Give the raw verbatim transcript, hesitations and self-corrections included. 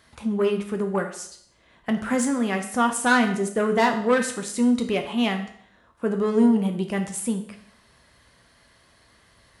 and waited for the worst. And presently I saw signs as though that worst were soon to be at hand, for the balloon had begun to sink.